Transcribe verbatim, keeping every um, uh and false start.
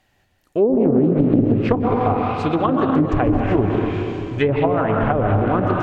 All you're eating is a chocolate bar. So the ones that do taste good, they're higher in calories. The ones that